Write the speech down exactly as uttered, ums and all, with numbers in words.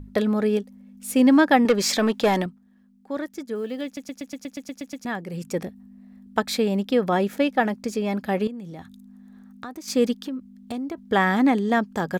Hotel മുറിയിൽ cinema കണ്ട് വിശ്രമിക്കാനും കുറച്ച് ജോലികൾ ആഗ്രഹിച്ചത്. പക്ഷേ എനിക്ക് വൈഫൈ കണക്ട് ചെയ്യാൻ കഴിയുന്നില്ല. അത് ശരിക്കും എൻറെ പ്ലാനെല്ലാം തകർത്തു.